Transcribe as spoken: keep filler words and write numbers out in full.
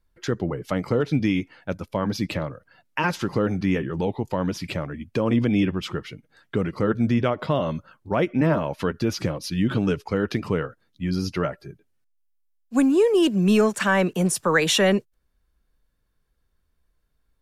trip away. Find Claritin D at the pharmacy counter. Ask for Claritin D at your local pharmacy counter. You don't even need a prescription. Go to Claritin D dot com right now for a discount so you can live Claritin Clear. Use as directed. When you need mealtime inspiration,